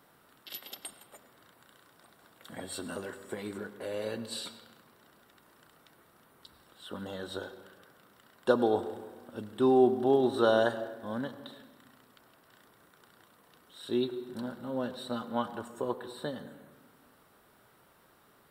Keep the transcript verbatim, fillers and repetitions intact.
There's another favorite ads. This one has a double, a dual bullseye on it. See, I don't know why it's not wanting to focus in.